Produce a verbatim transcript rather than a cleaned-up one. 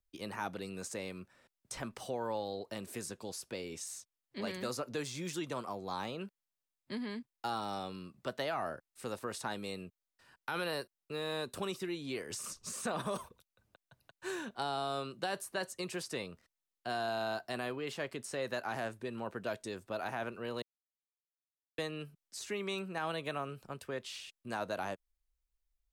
inhabiting the same temporal and physical space. Mm-hmm. Like those are, those usually don't align. Mm-hmm. Um, but they are for the first time in I'm gonna uh, twenty-three years. So um, that's that's interesting. Uh, and I wish I could say that I have been more productive, but I haven't really been streaming now and again on, on Twitch now that I have